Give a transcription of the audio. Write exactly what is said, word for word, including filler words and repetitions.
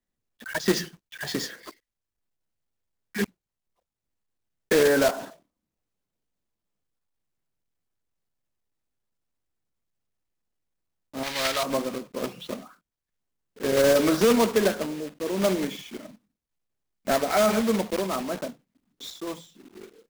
مش حاسسها مش حاسسها إيه لا. آه ما لا ما جربتهاش بصراحة. إيه مش زي ما قلت لك المكرونة مش يعني انا بحب المكرونة عامة الصوص